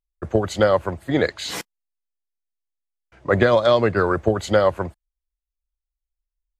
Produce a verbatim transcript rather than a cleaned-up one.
reports now from Phoenix. Miguel Almaguer reports now from